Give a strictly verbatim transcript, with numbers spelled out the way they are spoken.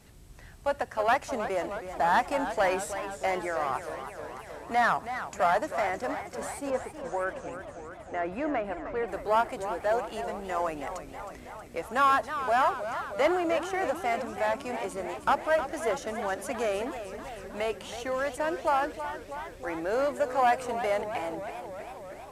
Put the collection bin back in place and you're off. Now, try the Phantom to see if it's working. Now, you may have cleared the blockage without even knowing it. If not, well, then we make sure the Phantom vacuum is in the upright position once again, make sure it's unplugged, remove the collection bin, and